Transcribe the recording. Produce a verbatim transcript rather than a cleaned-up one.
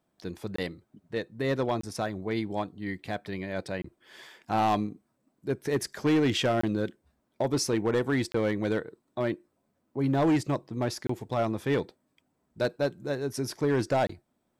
than for them. They're, they're the ones that are saying, we want you captaining our team. Um, it, it's clearly shown that obviously whatever he's doing, whether, I mean, we know he's not the most skillful player on the field. That that that's as clear as day.